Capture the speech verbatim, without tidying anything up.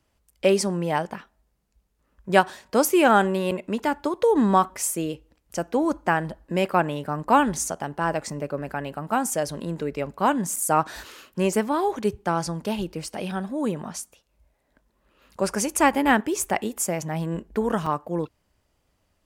ei sun mieltä. Ja tosiaan niin, mitä tutummaksi sä tuut tämän mekaniikan kanssa, tämän päätöksentekomekaniikan kanssa ja sun intuition kanssa, niin se vauhdittaa sun kehitystä ihan huimasti. Koska sit sä et enää pistä itseesi näihin turhaa kulut.